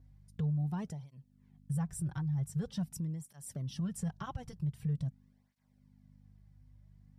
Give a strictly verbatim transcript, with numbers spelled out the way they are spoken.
STOMO weiterhin. Sachsen-Anhalts Wirtschaftsminister Sven Schulze arbeitet mit Flöter